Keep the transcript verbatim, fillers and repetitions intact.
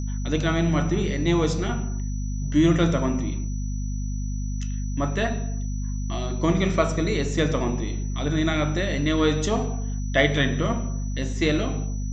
ಅದಕ್ಕೆ ನಾವೇನು ಮಾಡ್ತೀವಿ, ಎನ್ ಎ ಓ ಎಸ್ನ ಬ್ಯೂಟಲ್ ತೊಗೊತೀವಿ, ಮತ್ತು ಕೋನಿಕಲ್ ಫ್ಲಾಸ್ಕಲ್ಲಿ ಎಸ್ ಸಿ ಎಲ್ ತೊಗೊತೀವಿ. ಅದರಿಂದ ಏನಾಗುತ್ತೆ, N A O H ಟೈಟ್ರೆಂಟು, S C L